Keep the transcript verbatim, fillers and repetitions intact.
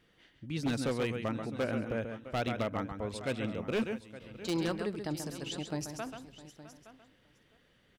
biznesowej w banku B N P Paribas Bank Polska. Dzień dobry. Dzień dobry, witam serdecznie Państwa.